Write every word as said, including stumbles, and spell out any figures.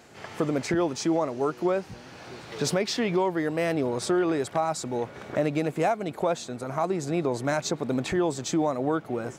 For the material that you want to work with, just make sure you go over your manual as early as possible. And again, if you have any questions on how these needles match up with the materials that you want to work with,